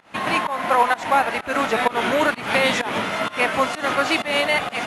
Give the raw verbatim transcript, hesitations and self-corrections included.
contro una squadra di Perugia con un muro difesa che funziona così bene, e